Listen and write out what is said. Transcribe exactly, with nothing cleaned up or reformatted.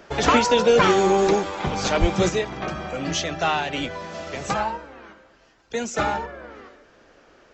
As pistas da Lu. Vocês sabem o que fazer? Vamos sentar e pensar, pensar.